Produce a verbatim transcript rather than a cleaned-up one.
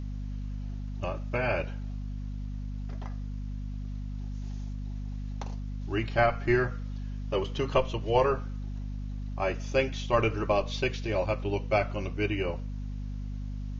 Not bad. Recap here. That was two cups of water. I think started at about sixty. I'll have to look back on the video.